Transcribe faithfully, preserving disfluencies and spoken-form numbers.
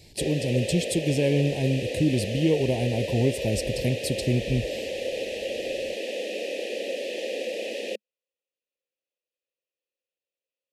zu uns an den Tisch zu gesellen, ein kühles Bier oder ein alkoholfreies Getränk zu trinken.